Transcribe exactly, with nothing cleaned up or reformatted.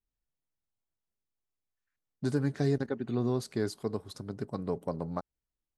Yo también caí en el capítulo dos que es cuando justamente cuando, cuando